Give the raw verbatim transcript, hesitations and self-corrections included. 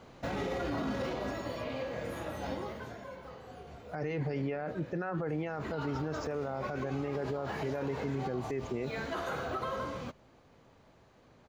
अरे भैया, इतना बढ़िया आपका बिजनेस चल रहा था गन्ने का, जो आप ठेला लेके निकलते थे।